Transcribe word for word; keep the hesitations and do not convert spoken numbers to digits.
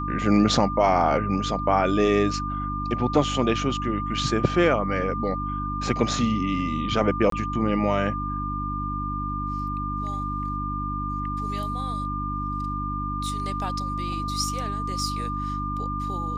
je ne me sens pas, je ne me sens pas à l'aise. Et pourtant, ce sont des choses que, que je sais faire, mais bon, c'est comme si j'avais perdu tous mes moyens. Bon, premièrement, tu n'es pas tombé du ciel, hein, des cieux, pour, pour